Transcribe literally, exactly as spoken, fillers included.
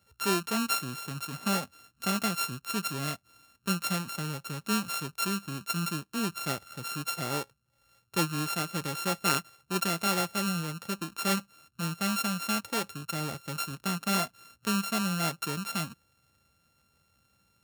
故将其选举后，交代其拒绝，并称所有决定是基于经济预测和需求。对于沙特的说法，我找到了发言人科比称，美方向沙特提交了分析报告，并说明了减产